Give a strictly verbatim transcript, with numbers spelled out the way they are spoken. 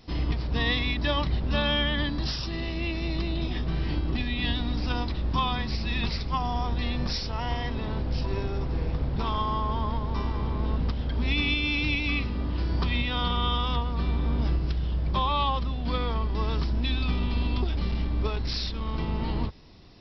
If they don't learn to sing, millions of voices falling silent till they're gone. We were young, all the world was new, but soon